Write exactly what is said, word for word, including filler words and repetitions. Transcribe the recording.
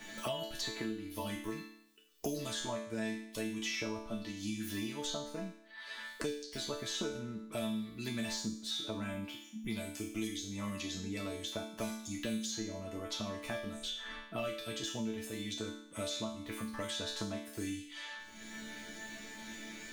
aren't particularly vibrant, almost like they, they would show up under U V or something. There's like a certain um, luminescence around, you know, the blues and the oranges and the yellows that, that you don't see on other Atari cabinets. I, I just wondered if they used a, a slightly different process to make the